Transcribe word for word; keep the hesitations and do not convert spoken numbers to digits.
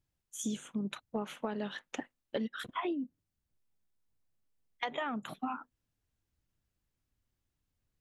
S'ils font trois fois leur, ta- leur taille. Attends, trois.